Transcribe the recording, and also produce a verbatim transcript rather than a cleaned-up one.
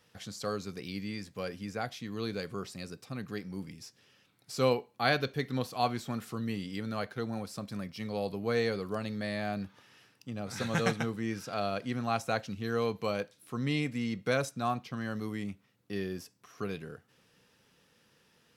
action stars of the eighties, but he's actually really diverse and he has a ton of great movies. So I had to pick the most obvious one for me, even though I could have went with something like Jingle All the Way or The Running Man, you know, some of those movies, uh, even Last Action Hero. But for me, the best non-Terminator movie is Predator.